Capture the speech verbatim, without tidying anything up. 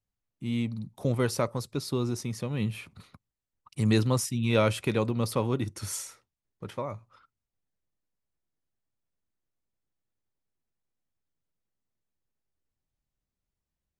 e conversar com as pessoas, essencialmente. E mesmo assim, eu acho que ele é um dos meus favoritos. Pode falar.